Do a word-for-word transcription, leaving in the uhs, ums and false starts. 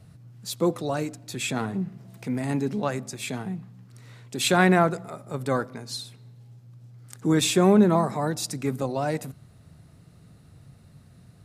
spoke light to shine, commanded light to shine, to shine out of darkness, who has shown in our hearts to give the light of